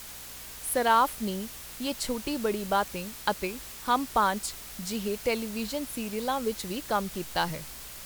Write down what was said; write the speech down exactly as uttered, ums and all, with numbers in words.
ਸਰਾਫ਼ ਨੇ ਯੇ ਛੋਟੀ ਬੜੀ ਬਾਤੇਂ ਅਤੇ ਹਮ ਪਾਂਚ ਜਿਹੇ ਟੈਲੀਵਿਜ਼ਨ ਸੀਰੀਅਲਾਂ ਵਿੱਚ ਵੀ ਕੰਮ ਕੀਤਾ ਹੈ।